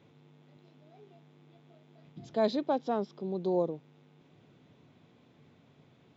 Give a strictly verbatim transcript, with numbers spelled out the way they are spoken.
скажи пацанскому дору